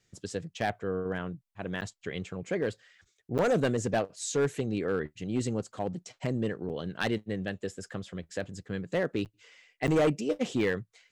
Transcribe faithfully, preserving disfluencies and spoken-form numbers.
specific chapter around how to master internal triggers. One of them is about surfing the urge and using what's called the ten minute rule. And I didn't invent this. This comes from acceptance and commitment therapy. And the idea here